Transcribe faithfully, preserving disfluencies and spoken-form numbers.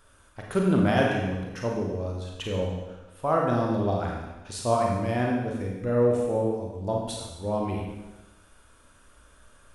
I couldn't imagine what the trouble was till, far down the line, I saw a man with a barrow full of lumps of raw meat.